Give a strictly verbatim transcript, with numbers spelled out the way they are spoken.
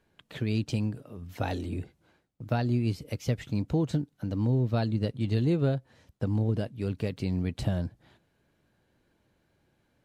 creating value. Value is exceptionally important, and the more value that you deliver, the more that you'll get in return.